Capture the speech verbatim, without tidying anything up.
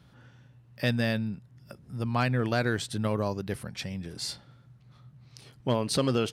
and then the minor letters denote all the different changes. Well, and some of those